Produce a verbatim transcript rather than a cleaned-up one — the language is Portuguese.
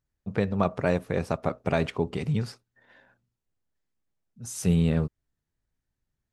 Um pé numa praia foi essa pa- praia de Coqueirinhos. Sim, eu